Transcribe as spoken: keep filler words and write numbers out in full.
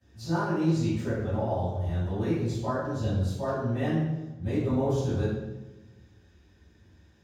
It's not an easy trip at all, and the Lady Spartans and the Spartan men made the most of it.